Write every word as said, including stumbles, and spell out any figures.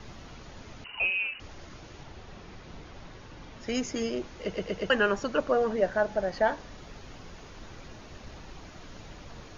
Sí, sí. Bueno, nosotros podemos viajar para allá.